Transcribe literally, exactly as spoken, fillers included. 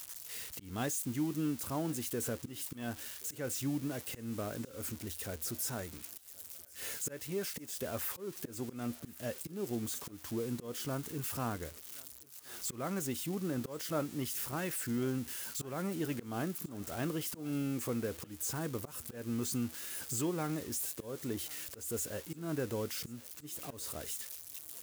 Die meisten Juden trauen sich deshalb nicht mehr, sich als Juden erkennbar in der Öffentlichkeit zu zeigen. Seither steht der Erfolg der sogenannten Erinnerungskultur in Deutschland in Frage. Solange sich Juden in Deutschland nicht frei fühlen, solange ihre Gemeinden und Einrichtungen von der Polizei bewacht werden müssen, solange ist deutlich, dass das Erinnern der Deutschen nicht ausreicht.